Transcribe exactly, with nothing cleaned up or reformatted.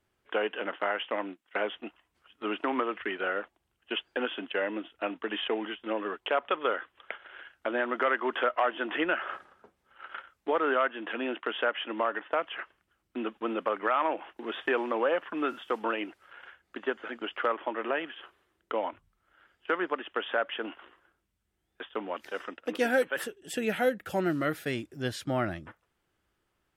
died in a firestorm in Dresden. There was no military there, just innocent Germans and British soldiers and all that were captive there. And then we've got to go to Argentina. What are the Argentinians' perception of Margaret Thatcher? When the, when the Belgrano was sailing away from the submarine, but yet I think there was twelve hundred lives gone. So everybody's perception is somewhat different. Like you heard, so, so you heard Conor Murphy this morning